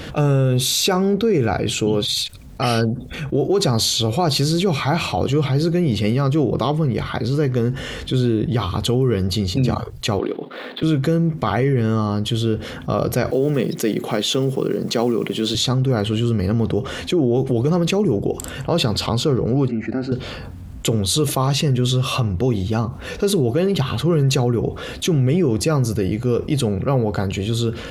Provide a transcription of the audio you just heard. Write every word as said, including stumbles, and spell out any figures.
嗯、呃，相对来说。呃，我我讲实话，其实就还好，就还是跟以前一样，就我大部分也还是在跟就是亚洲人进行交交流，就是跟白人啊，就是呃在欧美这一块生活的人交流的，就是相对来说就是没那么多。就我我跟他们交流过，然后想尝试融入进去，但是总是发现就是很不一样。但是我跟亚洲人交流就没有这样子的一个一种让我感觉就是